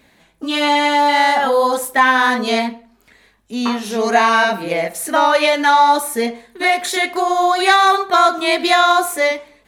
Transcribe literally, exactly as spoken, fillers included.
nie ustanie. I żurawie w swoje nosy wykrzykują pod niebiosy.